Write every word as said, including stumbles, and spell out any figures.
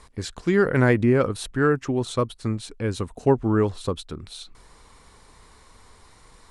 as clear an idea of spiritual substance as of corporeal substance.